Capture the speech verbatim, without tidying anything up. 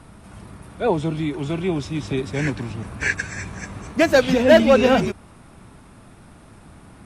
Ouais, aujourd'hui, aujourd'hui aussi, c'est un autre jour.